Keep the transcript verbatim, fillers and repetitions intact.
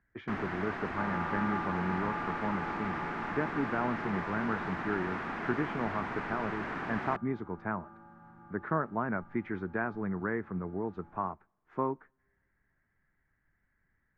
To the list of high-end venues on the New York performance scene, deftly balancing a glamorous interior, traditional hospitality, and top musical talent. The current lineup features a dazzling array from the worlds of pop, folk,